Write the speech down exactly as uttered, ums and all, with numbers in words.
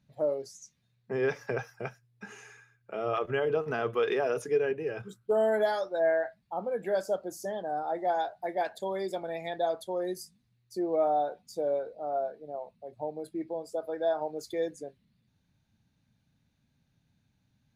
host. Yeah. Uh, I've never done that, but yeah, that's a good idea. Just throwing it out there. I'm gonna dress up as Santa. I got I got toys. I'm gonna hand out toys to uh, to uh, you know, like homeless people and stuff like that, homeless kids, and